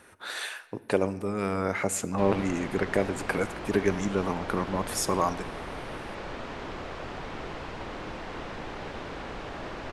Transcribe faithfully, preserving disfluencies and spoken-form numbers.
والكلام ده. حاسس ان هو بي- بيرجع لي ذكريات كتيرة جميلة لما كنا بنقعد في الصالة عندنا.